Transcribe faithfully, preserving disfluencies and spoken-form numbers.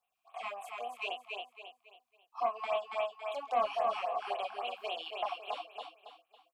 Thanh Thanh Việt. Hôm nay chúng tôi hân hạnh gửi đến quý vị bài viết